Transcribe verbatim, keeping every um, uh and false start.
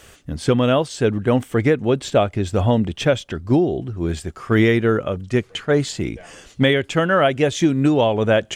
And someone else said, don't forget Woodstock is the home to Chester Gould, who is the creator of Dick Tracy. Mayor Turner, I guess you knew all of that